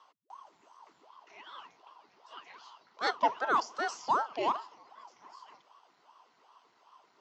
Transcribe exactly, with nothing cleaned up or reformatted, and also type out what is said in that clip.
Это просто супер!